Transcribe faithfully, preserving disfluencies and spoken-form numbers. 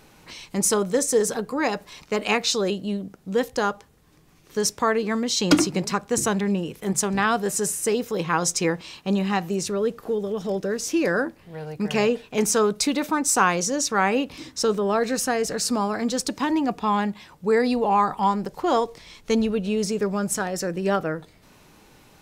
And so this is a grip that actually you lift up this part of your machine so you can tuck this underneath. And so now this is safely housed here, and you have these really cool little holders here. Really great. Okay, and so two different sizes, right? So the larger size or smaller, and just depending upon where you are on the quilt, then you would use either one size or the other.